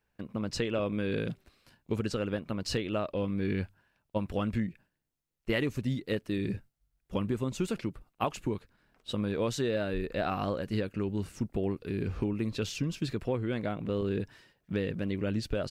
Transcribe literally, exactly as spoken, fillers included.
når man taler om, øh, hvorfor det er så relevant, når man taler om, øh, om Brøndby. Det er det jo fordi, at øh, Brøndby har fået en søsterklub, Augsburg, som øh, også er, øh, er ejet af det her Global Football øh, Holdings. Jeg synes, vi skal prøve at høre en gang, hvad, øh, hvad, hvad Nikolaj Lisberg